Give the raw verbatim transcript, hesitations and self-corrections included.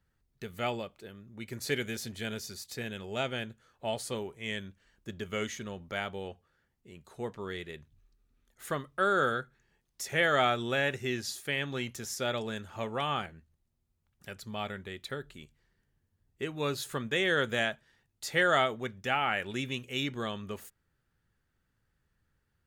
developed. And we consider this in Genesis ten and eleven, also in the devotional Babel Incorporated. From Ur, Terah led his family to settle in Haran. That's modern-day Turkey. It was from there that Terah would die, leaving Abram the